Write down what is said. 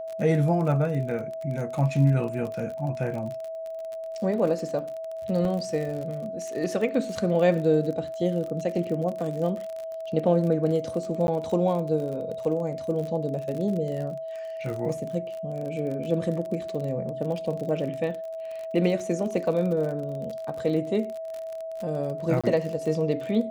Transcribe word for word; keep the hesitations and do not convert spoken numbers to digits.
Et ils vont là-bas, ils, euh, ils continuent leur vie en Thaï- en Thaïlande. Oui, voilà, c'est ça. Non, non, c'est euh, c'est c'est vrai que ce serait mon rêve de, de partir euh, comme ça quelques mois, par exemple. Je n'ai pas envie de m'éloigner trop souvent, trop loin de, trop loin et trop longtemps de ma famille, mais, euh, Je mais vois. c'est vrai que euh, je- j'aimerais beaucoup y retourner. Ouais. Vraiment, je t'encourage à le faire. Les meilleures saisons, c'est quand même euh, après l'été, euh, pour Ah éviter oui. la, la saison des pluies.